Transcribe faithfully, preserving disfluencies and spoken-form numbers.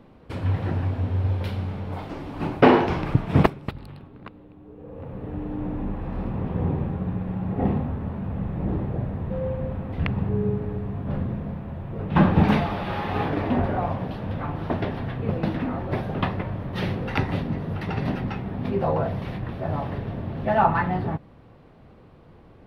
呢度嘅，一落，一落慢一上。